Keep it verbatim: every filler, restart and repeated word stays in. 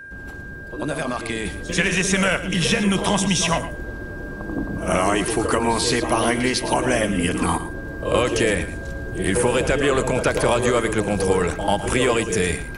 On avait remarqué. C'est les essaimeurs, ils gênent nos transmissions. Alors il faut commencer par régler ce problème, lieutenant. Ok. Il faut rétablir le contact radio avec le contrôle, en priorité.